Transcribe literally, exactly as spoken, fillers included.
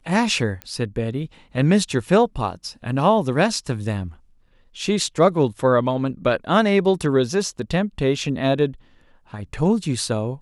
"Asher," said Betty, "and Mister Philpotts, and all the rest of them." She struggled for a moment, but unable to resist the temptation, added, "I told you so."